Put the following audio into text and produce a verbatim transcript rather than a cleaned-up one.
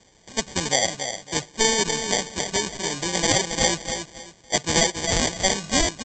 the, the food and transportation and being in a place that they make and, and good